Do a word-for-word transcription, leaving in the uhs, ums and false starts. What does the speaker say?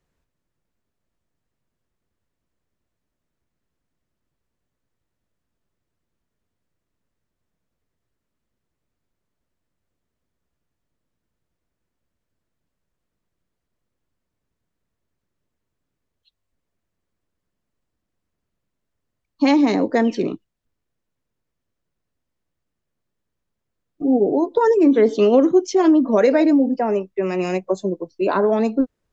হ্যাঁ হ্যাঁ, ওকে আমি চিনি। ও, ও তো অনেক ইন্টারেস্টিং। ওর হচ্ছে আমি ঘরে বাইরে মুভিটা অনেক মানে অনেক পছন্দ করছি, আরো অনেকগুলো